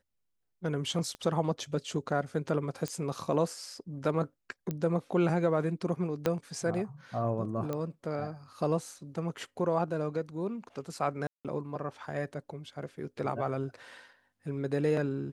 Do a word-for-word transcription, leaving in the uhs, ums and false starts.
انا مش هنسى بصراحه ماتش باتشوكا. عارف انت لما تحس انك خلاص قدامك قدامك كل حاجه، بعدين تروح من قدامك في ثانيه. اه, آه والله. لو انت خلاص قدامك كرة واحده، لو جت جون كنت تصعد نهائي لاول مره في حياتك ومش عارف ايه، وتلعب على ال- الميداليه